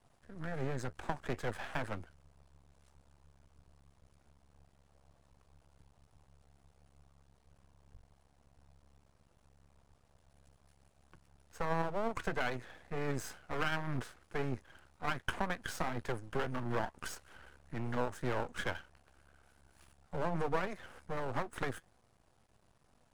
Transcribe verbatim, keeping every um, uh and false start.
It really is a pocket of heaven. So our walk today is around the iconic site of Brimham Rocks in North Yorkshire. Along the way we'll hopefully